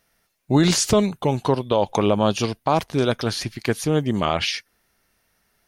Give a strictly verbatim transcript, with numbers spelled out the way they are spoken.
Williston concordò con la maggior parte della classificazione di Marsh.